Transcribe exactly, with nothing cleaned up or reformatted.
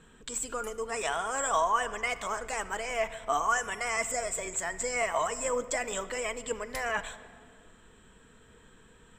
किसी को नहीं दूंगा यार। ओए मने थोर का मरे, ओए मने ऐसे वैसे इंसान से, ओए ये ऊंचा नहीं होगा यानी कि मन्ना